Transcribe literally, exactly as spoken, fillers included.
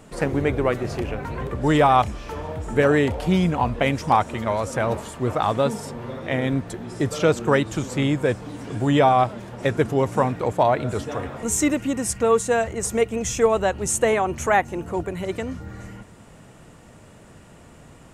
And we make the right decision. We are very keen on benchmarking ourselves with others, and it's just great to see that we are at the forefront of our industry. The C D P disclosure is making sure that we stay on track in Copenhagen.